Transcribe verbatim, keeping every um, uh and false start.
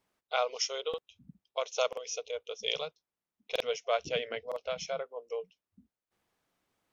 Elmosolydott, arcába visszatért az élet, kedves bátyái megváltására gondolt.